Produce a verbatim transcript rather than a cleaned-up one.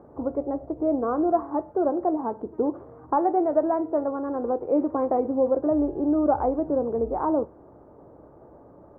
Wicket ನಷ್ಟಕ್ಕೆ ನಾನ್ನೂರ ಹತ್ತು ರನ್ ಕಲೆ ಹಾಕಿತ್ತು. ಅಲ್ಲದೆ ನೆದರ್ಲ್ಯಾಂಡ್ಸ್ ತಂಡವನ್ನು ನಲವತ್ತೇಳು ಪಾಯಿಂಟ್ ಐದು ಓವರ್ಗಳಲ್ಲಿ ಇನ್ನೂರ ಐವತ್ತು ರನ್ಗಳಿಗೆ ಆಲೌಟ್